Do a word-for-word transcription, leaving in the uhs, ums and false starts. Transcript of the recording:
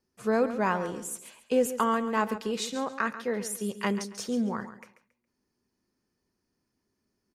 Road Rallies is on navigational accuracy and teamwork.